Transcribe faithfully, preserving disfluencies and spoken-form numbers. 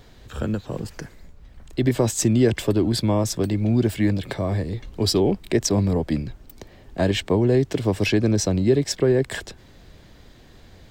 behalten. Ich bin fasziniert von den Ausmaßen, die die Mauern früher hatten. Und so geht es auch um Robin. Er ist Bauleiter von verschiedenen Sanierungsprojekten